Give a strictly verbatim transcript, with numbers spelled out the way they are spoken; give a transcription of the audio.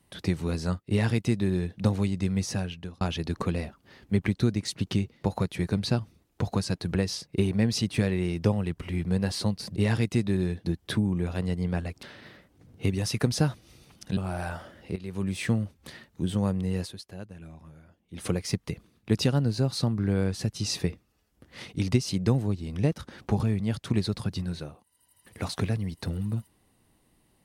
tous tes voisins et arrêter de, d'envoyer des messages de rage et de colère, mais plutôt d'expliquer pourquoi tu es comme ça, pourquoi ça te blesse. Et même si tu as les dents les plus menaçantes, et arrêter de, de tout le règne animal. Eh bien c'est comme ça. Et l'évolution vous ont amené à ce stade, alors euh, il faut l'accepter. Le tyrannosaure semble satisfait. Il décide d'envoyer une lettre pour réunir tous les autres dinosaures. Lorsque la nuit tombe,